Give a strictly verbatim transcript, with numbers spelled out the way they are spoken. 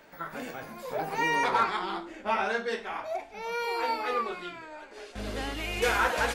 Rebecca, I'm I'm a big. Yeah, I